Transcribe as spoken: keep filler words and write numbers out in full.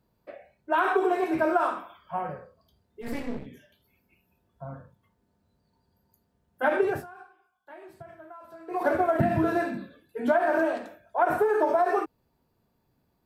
Plan book लेके निकलना hard है, इजी नहीं है, हार्ड है। फैमिली के साथ टाइम स्पेंड करना, आप संडे को घर पे बैठे पूरे दिन एंजॉय कर रहे हैं और फिर दोपहर को